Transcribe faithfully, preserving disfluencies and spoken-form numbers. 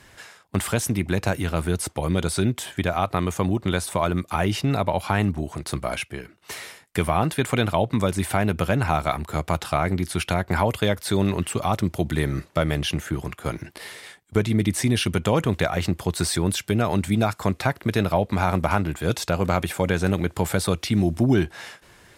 und fressen die Blätter ihrer Wirtsbäume. Das sind, wie der Artname vermuten lässt, vor allem Eichen, aber auch Hainbuchen zum Beispiel. Gewarnt wird vor den Raupen, weil sie feine Brennhaare am Körper tragen, die zu starken Hautreaktionen und zu Atemproblemen bei Menschen führen können. Über die medizinische Bedeutung der Eichenprozessionsspinner und wie nach Kontakt mit den Raupenhaaren behandelt wird, darüber habe ich vor der Sendung mit Professor Timo Buhl